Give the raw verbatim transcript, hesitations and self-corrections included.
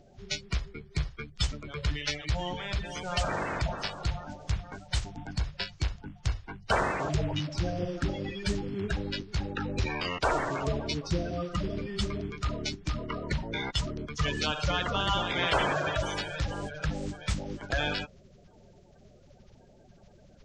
Yes, I tried my best.